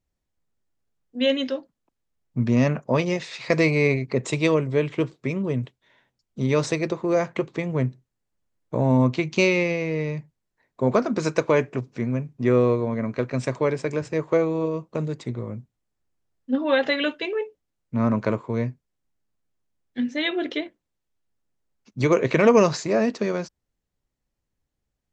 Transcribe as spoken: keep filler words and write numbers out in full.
Bien, ¿y tú? Bien, oye, fíjate que caché que volvió el Club Penguin. Y yo sé que tú jugabas Club Penguin. Como que, que... ¿Como cuándo empezaste a jugar el Club Penguin? Yo como que nunca alcancé a jugar esa clase de juegos cuando chico, weón. ¿No jugaste Club Penguin? No, nunca lo jugué. ¿En serio? ¿Por qué? Yo es que no lo conocía, de hecho, yo pensé.